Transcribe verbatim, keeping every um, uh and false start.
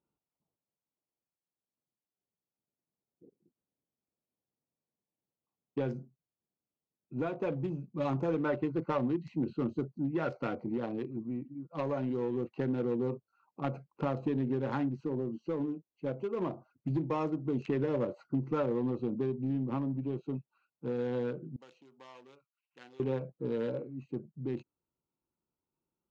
Ya zaten biz Antalya merkezde kalmayı düşünmüyoruz. Sonuçta yaz tatili yani bir Alanya olur, Kemer olur. Artık tavsiyene göre hangisi olursa onu şey yapacağız ama bizim bazı böyle şeyler var, sıkıntılar var. Ondan sonra benim, benim hanım biliyorsun e, başı bağlı. Yani öyle e, işte beş